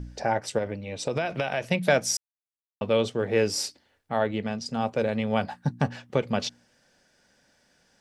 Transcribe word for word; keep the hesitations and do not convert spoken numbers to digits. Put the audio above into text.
tax revenue. So that, that I think that's those were his arguments, not that anyone put much